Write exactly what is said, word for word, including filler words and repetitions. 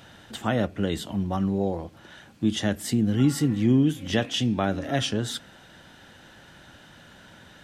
fireplace on one wall, which had seen recent use, judging by the ashes.